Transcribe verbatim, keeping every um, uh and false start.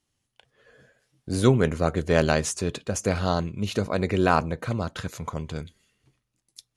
Somit war gewährleistet, dass der Hahn nicht auf eine geladene Kammer treffen konnte.